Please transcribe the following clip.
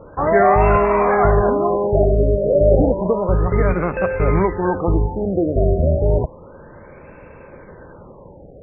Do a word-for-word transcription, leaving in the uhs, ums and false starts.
굳어먹어가지고 확인하는 물럭물럭하고 추운데